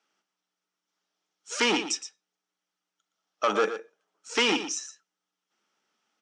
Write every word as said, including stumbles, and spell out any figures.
feet of the feet